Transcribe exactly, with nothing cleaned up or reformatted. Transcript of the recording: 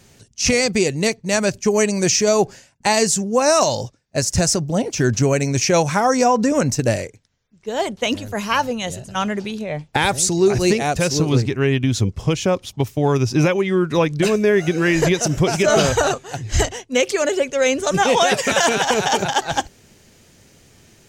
champion Nick Nemeth joining the show, as well as Tessa Blanchard joining the show. How are y'all doing today? Good. Thank you for having us. Yeah. It's an honor to be here. Absolutely. I think absolutely. Tessa was getting ready to do some push-ups before this. Is that what you were like doing there? You're getting ready to get some push? Get the... Nick, you want to take the reins on that one?